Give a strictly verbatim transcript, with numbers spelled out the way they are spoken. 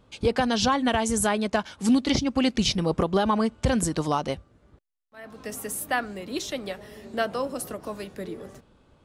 яка, на жаль, наразі зайнята внутрішньополітичними проблемами транзиту влади. Має бути системне рішення на довгостроковий період.